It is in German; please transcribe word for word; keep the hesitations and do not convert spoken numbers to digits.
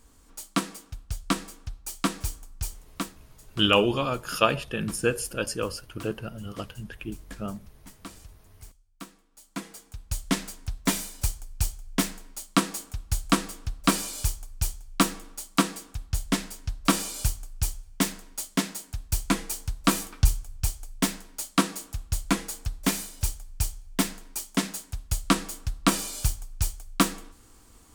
Laura kreischte entsetzt, als ihr aus der Toilette eine Ratte entgegenkam.